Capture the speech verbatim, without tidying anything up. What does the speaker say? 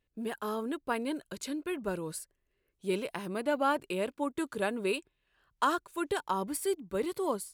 مےٚ آو نہٕ پننین أچھن پیٹھ بروسہٕ ییٚلہ احمد آباد ایئر پورٹُک رن وے اکھ فٕٹہ آبہٕ سۭتۍ بٔرتھ اوس۔